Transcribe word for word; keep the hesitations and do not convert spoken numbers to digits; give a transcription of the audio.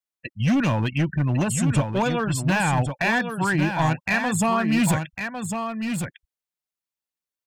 You know that you can listen you know to Oilers Now ad-free on Amazon Music. On Amazon Music.